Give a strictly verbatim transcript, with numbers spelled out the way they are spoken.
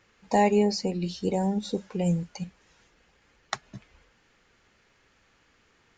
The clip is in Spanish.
Se elegirá un suplente.